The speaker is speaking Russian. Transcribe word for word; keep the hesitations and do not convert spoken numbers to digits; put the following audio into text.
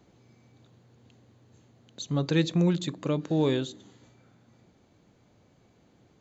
смотреть мультик про поезд